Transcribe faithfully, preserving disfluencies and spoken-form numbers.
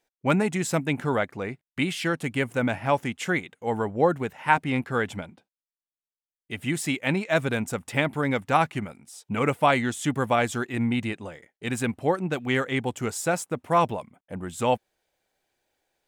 When they do something correctly, be sure to give them a healthy treat or reward with happy encouragement. If you see any evidence of tampering of documents, notify your supervisor immediately. It is important that we are able to assess the problem and resolve